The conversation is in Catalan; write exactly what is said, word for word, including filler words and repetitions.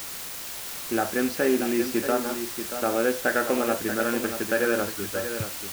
La premsa il·licitana la va destacar com a la primera universitària de la ciutat.